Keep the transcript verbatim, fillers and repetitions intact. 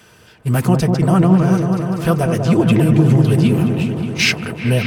Il m'a contacté, non, non, faire de la radio du lundi au vendredi. Merde.